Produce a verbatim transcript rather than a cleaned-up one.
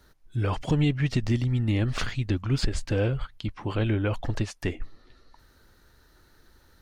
Leur premier but est d'éliminer Humphrey de Gloucester, qui pourrait le leur contester.